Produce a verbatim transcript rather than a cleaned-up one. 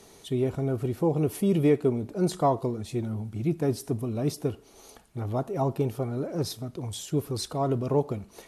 So jy gaan nou vir die volgende vier weke moet inskakel as jy nou op hierdie tydstip wil luister na wat elkeen van hulle is, wat ons soveel skade berokken.